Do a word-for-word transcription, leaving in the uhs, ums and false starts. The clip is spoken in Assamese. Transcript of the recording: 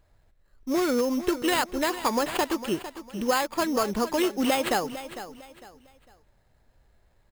মোৰ ৰুমটোক লৈ আপোনাৰ সমস্যাটো কি? দুৱাৰখন বন্ধ কৰি ওলাই যাওক।